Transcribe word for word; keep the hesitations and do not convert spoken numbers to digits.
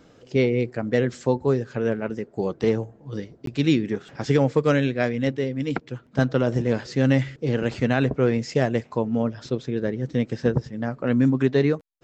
que cambiar el foco y dejar de hablar de cuoteo o de equilibrios. Así como fue con el gabinete de ministros, tanto las delegaciones eh, regionales, provinciales, como las subsecretarías tienen que ser designadas con el mismo criterio